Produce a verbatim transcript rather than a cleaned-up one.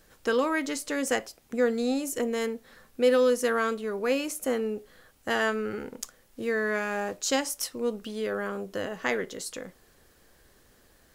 The low register is at your knees, and then middle is around your waist, and um, your uh, chest will be around the high register.